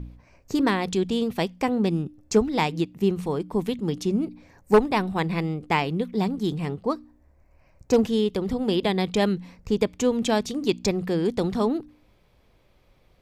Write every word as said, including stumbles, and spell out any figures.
Khi mà Triều Tiên phải căng mình chống lại dịch viêm phổi covid mười chín, vốn đang hoành hành tại nước láng giềng Hàn Quốc. Trong khi Tổng thống Mỹ Donald Trump thì tập trung cho chiến dịch tranh cử Tổng thống.